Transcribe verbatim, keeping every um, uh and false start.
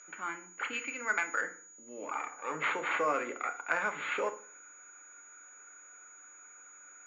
Anton, see if you can remember. Wow, I'm so sorry. I, I have short...